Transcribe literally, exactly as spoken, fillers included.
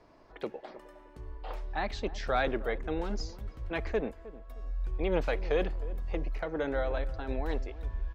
I actually tried to break them once, and I couldn't. And even if I could, they'd be covered under our lifetime warranty.